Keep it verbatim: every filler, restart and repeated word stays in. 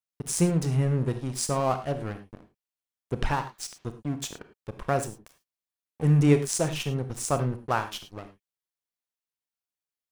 It seemed to him that he saw everything, the past, the future, the present, in the accession of a sudden flash of light.